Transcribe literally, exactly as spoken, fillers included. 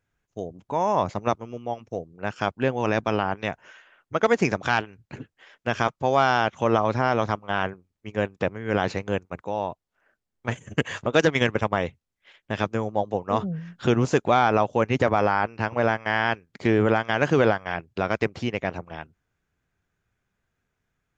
ผมก็สำหรับในมุมมองผมนะครับเรื่อง work life balance เนี่ยมันก็เป็นสิ่งสำคัญนะครับเพราะว่าคนเราถ้าเราทำงานมีเงินแต่ไม่มีเวลาใช้เงินมันก็ไม่มันก็จะมีเงินไปทำไมนะครับในมุมมองผมเนาะอืมคือรู้สึกว่าเราควรที่จะบาลานซ์ทั้งเวลางานคือเวลางานก็คือเวลางานเราก็เต็มที่ในการทำงาน